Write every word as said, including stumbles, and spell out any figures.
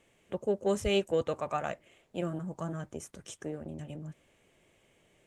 高校生以降とかからいろんな他のアーティスト聞くようになります。